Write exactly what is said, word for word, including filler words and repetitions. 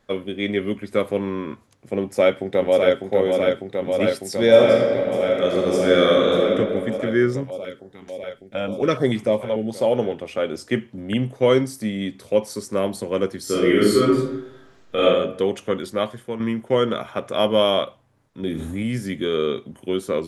Aber wir reden hier wirklich davon, von einem Zeitpunkt, da war der Coin Zeitpunkt, da war nichts wert. Also das wäre guter Profit gewesen. Ähm, unabhängig davon aber musst du auch nochmal unterscheiden. Es gibt Meme-Coins, die trotz des Namens noch relativ seriös sind. Äh, Dogecoin ist nach wie vor ein Meme-Coin, hat aber eine riesige Größe, also